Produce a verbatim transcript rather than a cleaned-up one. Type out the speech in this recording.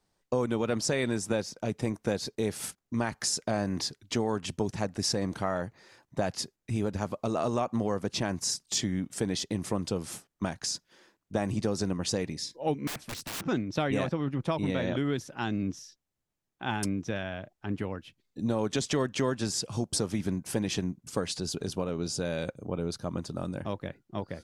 Oh no, what I'm saying is that I think that if Max and George both had the same car, that he would have a, a lot more of a chance to finish in front of Max than he does in a Mercedes. Oh, Max Verstappen. Sorry, yeah. no, I thought we were talking yeah, about yeah. Lewis and and uh, and George. No, just George. George's hopes of even finishing first is, is what I was uh, what I was commenting on there. Okay, okay.